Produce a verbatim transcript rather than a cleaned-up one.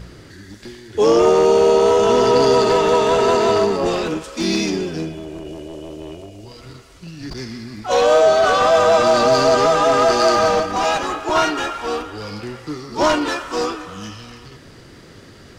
Oh, what a feeling. Oh, what a wonderful, wonderful, wonderful